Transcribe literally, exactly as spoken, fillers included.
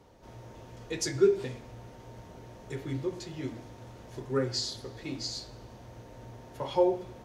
It's a good thing if we look to you for grace, for peace, for hope,